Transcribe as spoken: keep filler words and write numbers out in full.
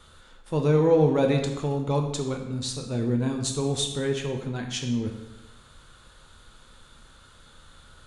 For they were all ready to call God to witness that they renounced all spiritual connection with